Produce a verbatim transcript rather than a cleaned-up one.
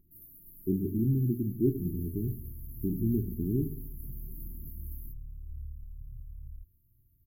In der ehemaligen Burganlage stehen immer zwei